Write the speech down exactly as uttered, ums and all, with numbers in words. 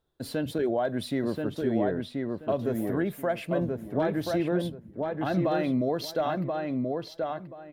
Essentially a wide receiver Essentially for two wide years. Receiver for of, the years. Three freshman, of the three wide reshevers, wide receivers, I'm buying more stock. I'm buying more stock